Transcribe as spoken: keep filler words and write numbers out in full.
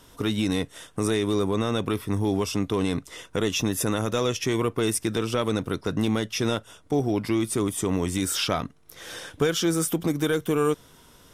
країни, заявила вона на брифінгу у Вашингтоні. Речниця нагадала, що європейські держави, наприклад, Німеччина, погоджуються у цьому зі США. Перший заступник директора